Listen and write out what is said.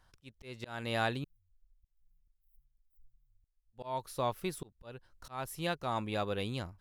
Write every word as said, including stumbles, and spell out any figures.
कीते जाने आह्‌लियां बॉक्स ऑफिस उप्पर खासियां कामयाब रेहियां।